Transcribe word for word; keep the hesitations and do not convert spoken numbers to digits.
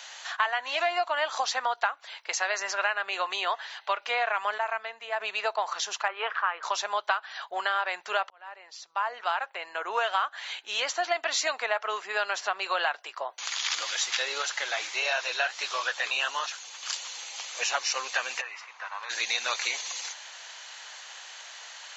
A la nieve ha ido con él José Mota, que sabes es gran amigo mío, porque Ramón Larramendi ha vivido con Jesús Calleja y José Mota una aventura polar en Svalbard, en Noruega, y esta es la impresión que le ha producido a nuestro amigo el Ártico. Lo que sí te digo es que la idea del Ártico que teníamos es absolutamente distinta, ¿no ves? Viniendo aquí